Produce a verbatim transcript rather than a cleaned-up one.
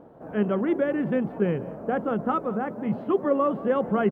And the rebate is instant. That's on top of Acme's super low sale price.